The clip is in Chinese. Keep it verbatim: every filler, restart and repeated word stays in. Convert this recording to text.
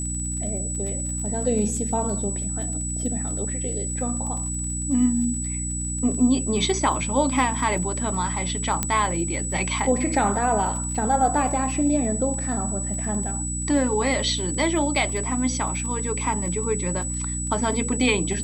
哎，对，好像对于西方的作品，好像基本上都是这个状况。嗯，你你你是小时候看《哈利波特》吗？还是长大了一点再看？我是长大了，长大了，大家身边人都看，我才看的。对，我也是，但是我感觉他们小时候就看的，就会觉得好像这部电影就是